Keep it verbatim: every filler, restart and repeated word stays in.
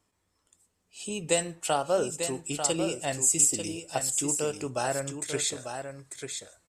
He then travelled through Italy and Sicily as tutor to Baron Krischer.